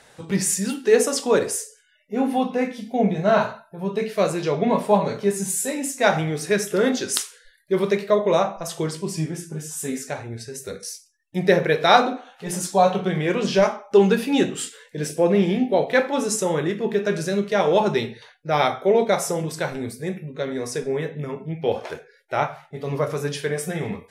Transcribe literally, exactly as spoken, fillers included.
Eu preciso ter essas cores. Eu vou ter que combinar, eu vou ter que fazer de alguma forma que esses seis carrinhos restantes, eu vou ter que calcular as cores possíveis para esses seis carrinhos restantes. Interpretado, esses quatro primeiros já estão definidos. Eles podem ir em qualquer posição ali, porque está dizendo que a ordem da colocação dos carrinhos dentro do caminhão cegonha não importa, tá? Então não vai fazer diferença nenhuma.